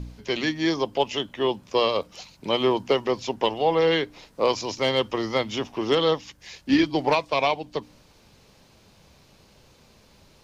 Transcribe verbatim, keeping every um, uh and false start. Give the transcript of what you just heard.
лиги, започвайки от, а, нали, от Еф Бет Суперволей, а, с нейния президент Живко Желев и добрата работа,